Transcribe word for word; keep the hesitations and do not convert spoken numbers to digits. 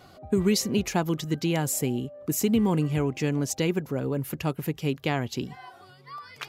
who recently travelled to the D R C with Sydney Morning Herald journalist David Rowe and photographer Kate Garrity.